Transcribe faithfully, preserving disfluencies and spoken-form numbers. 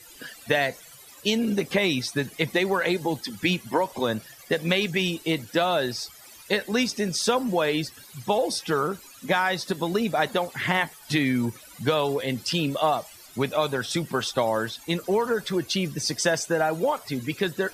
that in the case that if they were able to beat Brooklyn, that maybe it does, at least in some ways, bolster guys to believe I don't have to go and team up with other superstars in order to achieve the success that I want to, because there